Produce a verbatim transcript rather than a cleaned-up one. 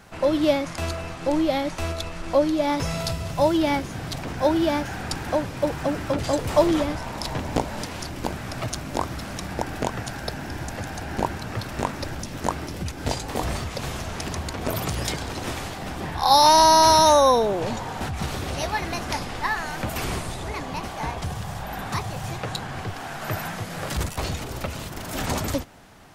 Oh yes, oh yes, oh yes, oh yes, oh yes, oh oh oh oh oh oh yes. Oh! They wanna mess us up. They wanna mess us. I just took